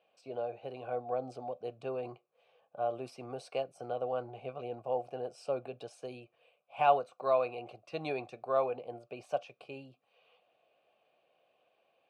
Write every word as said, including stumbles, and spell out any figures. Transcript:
you know, hitting home runs and what they're doing. Uh, Lucy Muscat's another one heavily involved in it. It's so good to see how it's growing and continuing to grow and, and be such a key